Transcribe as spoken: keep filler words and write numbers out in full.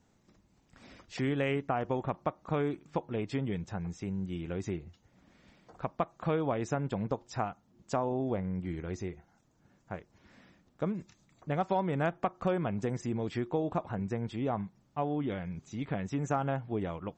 署理大埔及北區福利專員陳善儀女士及北區衛生總督察周穎如女士。係咁，另一方面呢，北區民政事務處高級行政主任歐陽子強先生呢，會由六